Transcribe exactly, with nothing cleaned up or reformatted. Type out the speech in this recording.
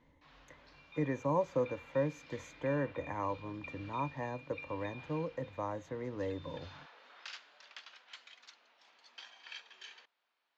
It is also the first Disturbed album to not have the Parental Advisory label.